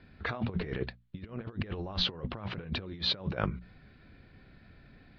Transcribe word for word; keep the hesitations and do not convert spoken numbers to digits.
complicated. You don't ever get a loss or a profit until you sell them.